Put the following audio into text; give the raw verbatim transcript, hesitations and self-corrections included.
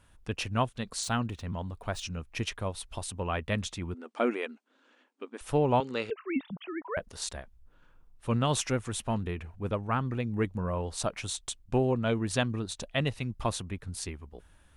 The chinovniks sounded him on the question of Chichikov's possible identity with Napoleon, but before long they had reason to regret the step, for Nozdrev responded with a rambling rigmarole such as bore no resemblance to anything possibly conceivable.